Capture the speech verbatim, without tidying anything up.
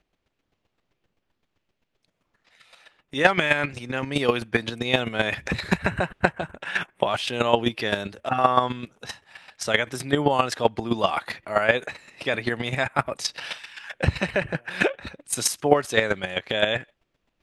Yeah, man. You know me, always binging the anime. Watching it all weekend. Um, so I got this new one. It's called Blue Lock. All right, you got to hear me out. It's a sports anime, okay?